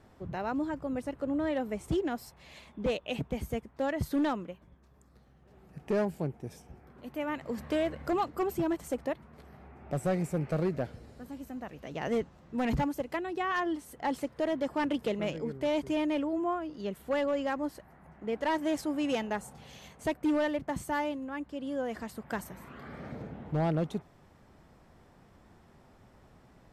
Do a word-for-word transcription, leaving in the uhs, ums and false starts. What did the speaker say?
Vamos a conversar con uno de los vecinos de este sector. ¿Su nombre? Esteban Fuentes. Esteban, usted, ¿cómo, cómo se llama este sector? Pasaje Santa Rita. Pasaje Santa Rita, ya. De, bueno, estamos cercanos ya al, al sector de Juan Riquelme. Juan Riquelme. Ustedes tienen el humo y el fuego, digamos, detrás de sus viviendas. Se activó la alerta S A E, no han querido dejar sus casas. No, anoche